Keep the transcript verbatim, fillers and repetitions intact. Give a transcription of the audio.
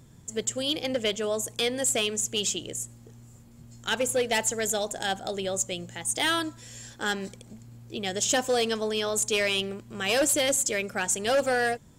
between individuals in the same species. Obviously, that's a result of alleles being passed down. Um, you know, the shuffling of alleles during meiosis, during crossing over.